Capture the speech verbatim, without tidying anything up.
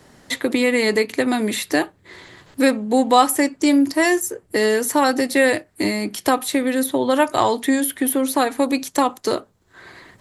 başka bir yere yedeklememiştim. Ve bu bahsettiğim tez e, sadece e, kitap çevirisi olarak altı yüz küsur sayfa bir kitaptı.